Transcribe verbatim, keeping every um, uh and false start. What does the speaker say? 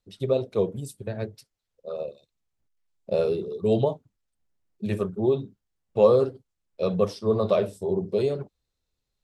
نيجي بقى الكوابيس بتاعت آه، آه، روما، ليفربول، باير، آه، برشلونه ضعيف اوروبيا،